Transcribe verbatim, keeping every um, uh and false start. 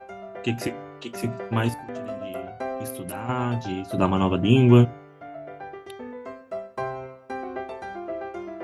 O que, que, você, que, que você mais curte de estudar, de estudar uma nova língua?